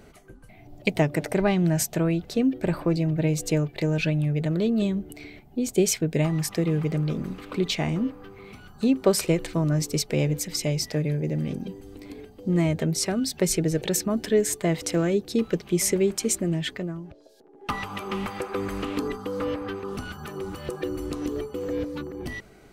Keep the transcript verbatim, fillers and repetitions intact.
Итак, открываем настройки, проходим в раздел приложения уведомления и здесь выбираем историю уведомлений. Включаем, и после этого у нас здесь появится вся история уведомлений. На этом все. Спасибо за просмотр, ставьте лайки, подписывайтесь на наш канал.